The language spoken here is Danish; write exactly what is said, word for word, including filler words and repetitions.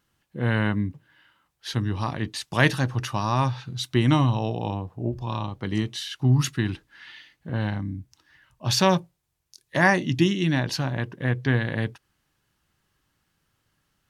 øhm, som jo har et bredt repertoire, spænder over opera, ballet, skuespil. Øhm, og så er ideen altså, at, at, at